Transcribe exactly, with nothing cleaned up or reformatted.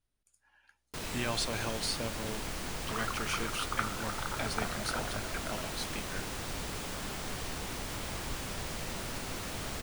He also held several directorships and worked as a consultant and public speaker.